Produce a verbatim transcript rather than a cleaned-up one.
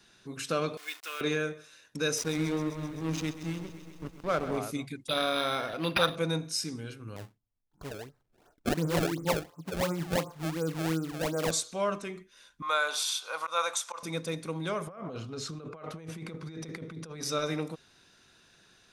Eu gostava que o Vitória desse aí um, um jeitinho, porque claro, o Claro. Benfica tá, não está dependente de si mesmo, não é? Pois. Teve ali hipótese teve ali hipótese de, de- de ganhar ao Sporting, mas a verdade é que o Sporting até entrou melhor, vá, mas na segunda parte o Benfica podia ter capitalizado e não